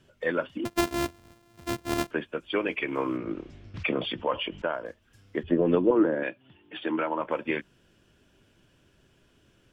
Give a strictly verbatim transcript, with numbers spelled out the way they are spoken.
è la prestazione che non, che non si può accettare. Il secondo gol è, sembrava una partita